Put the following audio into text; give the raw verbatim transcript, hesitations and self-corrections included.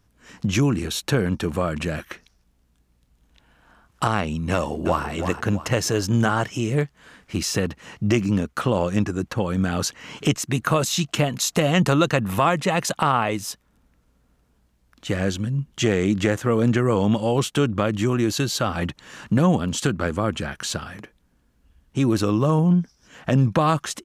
Julius turned to Varjak. "I know why the Contessa's not here," he said, digging a claw into the toy mouse. "It's because she can't stand to look at Varjak's eyes." Jasmine, Jay, Jethro, and Jerome all stood by Julius's side. No one stood by Varjak's side. He was alone and boxed